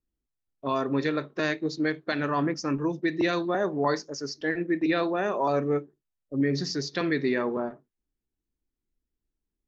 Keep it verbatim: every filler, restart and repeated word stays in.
और मुझे लगता है कि उसमें पैनोरामिक सनरूफ भी दिया हुआ है, वॉइस असिस्टेंट भी दिया हुआ है, और म्यूजिक सिस्टम भी दिया हुआ है।